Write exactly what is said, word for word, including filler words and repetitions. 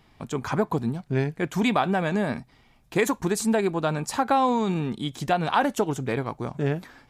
좀 가볍거든요. 네. 그러니까 둘이 만나면은 계속 부딪힌다기보다는 차가운 이 기단은 아래쪽으로 좀 내려가고요. 네.